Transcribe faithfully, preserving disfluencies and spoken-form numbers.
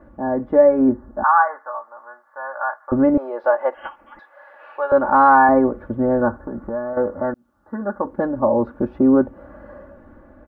uh, Jay's eyes on them, and so uh, for many years I hit with an eye which was near enough to Jay, and two little pinholes, because she would